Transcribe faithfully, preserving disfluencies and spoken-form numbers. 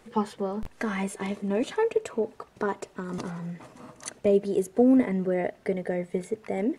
if possible. Guys, I have no time to talk, but um, um, baby is born and we're gonna go visit them.